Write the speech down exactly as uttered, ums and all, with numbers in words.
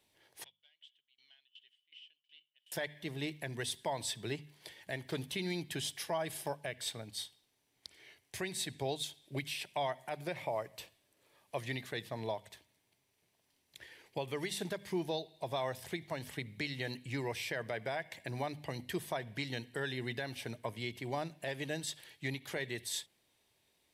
for banks to be managed efficiently, effectively, and responsibly, and continuing to strive for excellence. Principles which are at the heart of UniCredit Unlocked. Well, the recent approval of our three point three billion euro share buyback and one point two five billion early redemption of the A T one evidence UniCredit's